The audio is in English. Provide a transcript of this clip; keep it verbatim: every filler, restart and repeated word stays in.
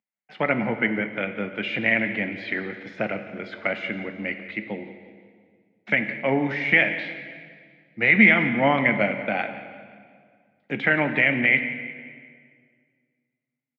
That's what I'm hoping that the, the the shenanigans here with the setup of this question would make people think, oh shit, maybe I'm wrong about that. Eternal damnation